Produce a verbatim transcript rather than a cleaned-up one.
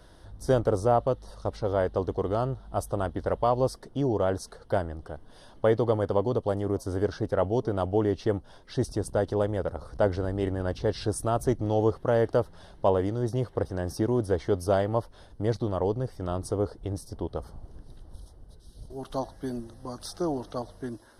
Центр-Запад, Хапшагай, Талдыкурган, Астана-Петропавловск и Уральск-Каменка. По итогам этого года планируется завершить работы на более чем шестистах километрах. Также намерены начать шестнадцать новых проектов. Половину из них профинансируют за счет займов международных финансовых институтов.